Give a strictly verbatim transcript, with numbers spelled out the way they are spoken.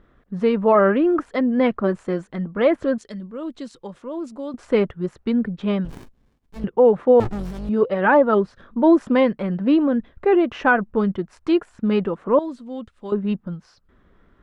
They wore rings and necklaces and bracelets and brooches of rose gold set with pink gems. And all four of the new arrivals, both men and women, carried sharp-pointed sticks made of rosewood for weapons.